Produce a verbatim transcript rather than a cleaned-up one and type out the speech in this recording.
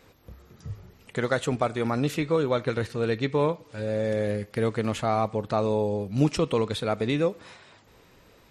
Creo que ha hecho un partido magnífico, igual que el resto del equipo. Eh, creo que nos ha aportado mucho todo lo que se le ha pedido.